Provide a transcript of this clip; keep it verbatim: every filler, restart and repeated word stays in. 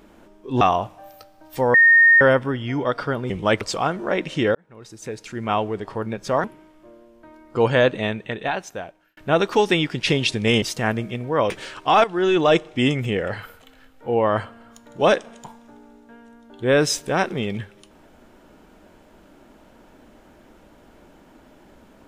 for wherever you are currently. Like, so I'm right here. Notice it says three mile where the coordinates are. Go ahead and, and it adds that. Now the cool thing, you can change the name. Standing in world. I really like being here. Or, what does that mean?